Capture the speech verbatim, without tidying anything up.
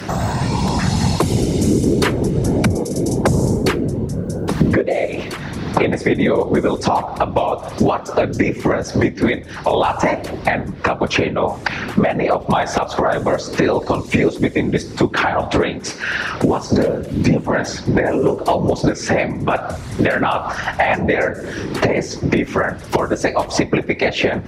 Good day. In this video, we will talk about what's the difference between a latte and cappuccino. Many of my subscribers still confused between these two kind of drinks. What's the difference? They look almost the same, but they're not, and their taste different. For the sake of simplification,